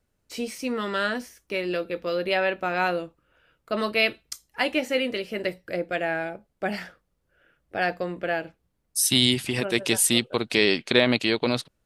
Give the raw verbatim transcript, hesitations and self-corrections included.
muchísimo más que lo que podría haber pagado. Como que hay que ser inteligentes eh, para, para, para comprar Sí, todas fíjate que esas sí, cosas. porque créeme que yo conozco